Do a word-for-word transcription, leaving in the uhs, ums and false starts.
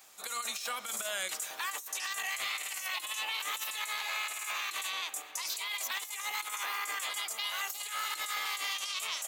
Look at all these shopping bags. I got it! I got it! I got it! I got it!